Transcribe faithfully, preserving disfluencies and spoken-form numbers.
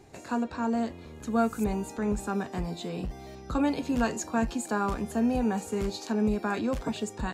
colour palette to welcome in spring-summer energy. Comment if you like this quirky style and send me a message telling me about your precious pet